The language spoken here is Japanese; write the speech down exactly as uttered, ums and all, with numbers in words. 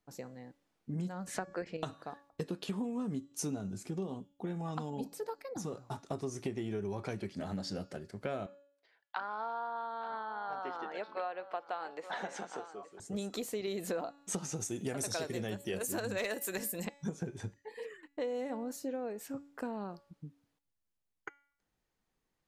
ますよね。何作品か。えっと基本はみっつなんですけど、これもあのみっつだけなんだ。そう、あ後付けでいろいろ若い時の話だったりとか。ああ、よくあるパターンですね。そうそうそうそう。人気シリーズは。そうそうそう、やめさせてくれないってやつ。そうそうやつですね。えー、面白い。そっか。